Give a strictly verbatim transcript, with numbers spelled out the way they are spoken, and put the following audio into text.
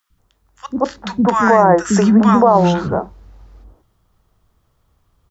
Вот тупая, ты заебал уже.